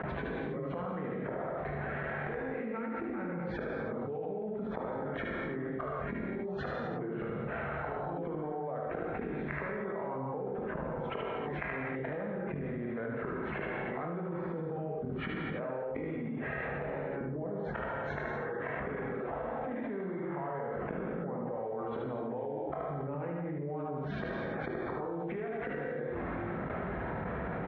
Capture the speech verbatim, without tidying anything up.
the farming pact. Then in nineteen ninety-seven, Lowell decided to create a feeble subdivision called the Rolac Case, traded on both the Toronto Stock Exchange and the Canadian Venture Exchange under the symbol G L E. And what is that story? It's a fifty-two-week high of thirty-one dollars and a low of ninety-one cents. It closed yesterday.